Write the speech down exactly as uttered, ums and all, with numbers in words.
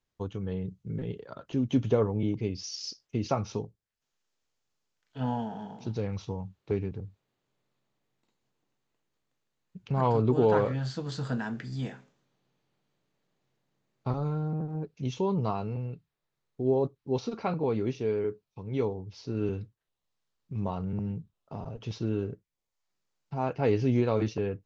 我就没没啊，就就比较容易可以可以上手，哦，是这样说。对对对。那德国的大那如果学是不是很难毕业啊？啊，你说难，我我是看过有一些朋友是蛮啊、就是他他也是遇到一些